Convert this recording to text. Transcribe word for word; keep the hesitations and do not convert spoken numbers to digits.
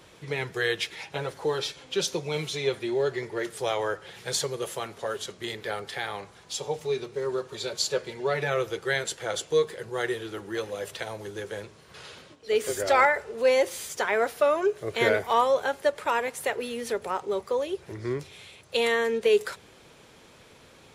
Man Bridge, and of course just the whimsy of the Oregon grape flower and some of the fun parts of being downtown. So hopefully the bear represents stepping right out of the Grants Pass book and right into the real life town we live in. They start with styrofoam, okay. and all of the products that we use are bought locally, mm-hmm. and they